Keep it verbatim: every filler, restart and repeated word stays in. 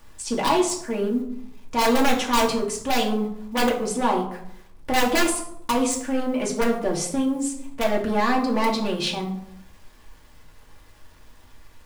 To the ice cream, Diana tried to explain what it was like, but I guess ice cream is one of those things that are beyond imagination.